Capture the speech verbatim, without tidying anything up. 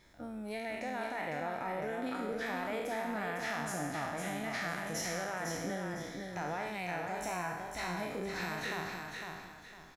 ยังไงก็แล้วแต่เดี๋ยวเราเอาเรื่องที่ลูกค้าได้แจ้งมาค่ะส่งต่อไปให้นะคะจะใช้เวลานิดนึงแต่ว่ายังไงเราก็จะทำให้คุณลูกค้าค่ะ